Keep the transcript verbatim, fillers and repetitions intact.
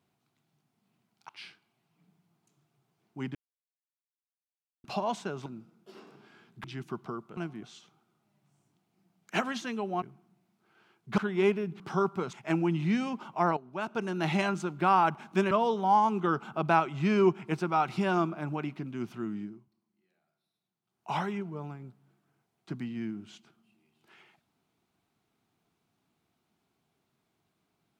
We do. Paul says, "God you for purpose." One of you, every single one of you. God created purpose. And when you are a weapon in the hands of God, then it's no longer about you. It's about Him and what He can do through you. Are you willing to be used?